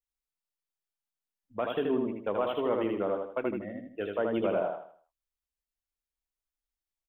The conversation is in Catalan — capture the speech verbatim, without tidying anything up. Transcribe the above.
Va ser l'únic que va sobreviure a l'experiment i es va alliberar.